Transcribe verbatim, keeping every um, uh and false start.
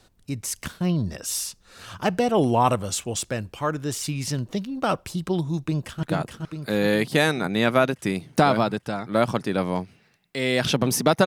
It's kindness. I bet a lot of us will spend part of the season thinking about people who've been kind. כן, אני עבדתי. אתה עבדת. לא יכולתי לבוא. עכשיו, במסיבת